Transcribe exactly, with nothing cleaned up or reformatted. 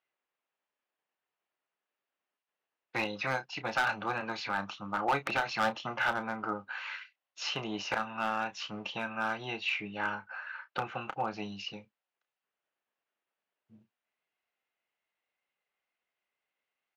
对，就基本上很多人都喜欢听吧，我也比较喜欢听他的那个七里香啊、晴天啊、夜曲呀、东风破这一些。